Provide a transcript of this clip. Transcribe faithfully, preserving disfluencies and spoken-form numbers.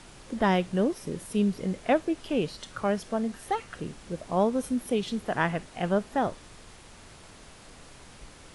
The diagnosis seems in every case to correspond exactly with all the sensations that I have ever felt.